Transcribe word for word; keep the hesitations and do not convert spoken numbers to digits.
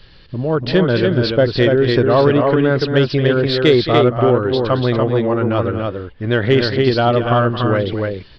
The more timid of the spectators had already commenced making their escape out of doors, tumbling over one another, in their haste to get out of harm's way.